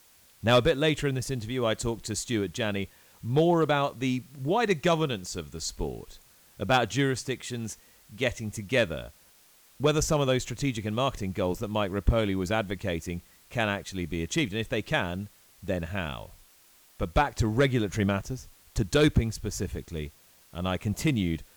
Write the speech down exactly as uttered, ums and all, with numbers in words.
Now, a bit later in this interview, I talked to Stuart Janney more about the wider governance of the sport, about jurisdictions getting together, whether some of those strategic and marketing goals that Mike Repole was advocating can actually be achieved, and if they can, then how. But back to regulatory matters, to doping specifically, and I continued